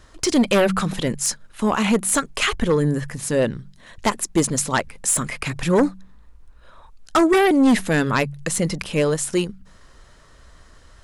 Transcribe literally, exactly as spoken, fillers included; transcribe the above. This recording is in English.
Did an air of confidence, for I had sunk capital in the concern. That's business-like, sunk capital. Oh, we're a new firm, I assented carelessly.